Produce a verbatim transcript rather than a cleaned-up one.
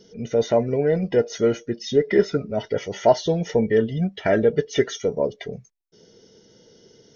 Versammlungen der zwölf Bezirke sind nach der Verfassung von Berlin Teil der Bezirksverwaltung.